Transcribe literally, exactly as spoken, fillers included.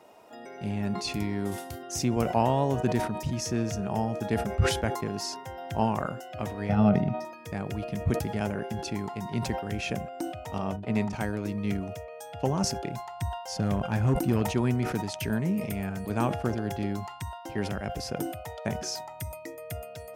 and to see what all of the different pieces and all the different perspectives are of reality that we can put together into an integration of an entirely new philosophy. So I hope you'll join me for this journey, and without further ado, here's our episode. Thanks.